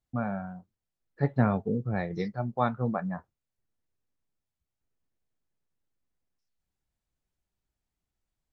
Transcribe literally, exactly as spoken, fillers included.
mà khách nào cũng phải đến tham quan không bạn nhỉ?